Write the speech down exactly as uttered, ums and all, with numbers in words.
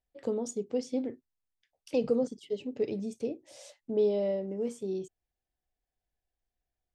comment c'est possible et comment cette situation peut exister. Mais, heu, mais ouais, c'est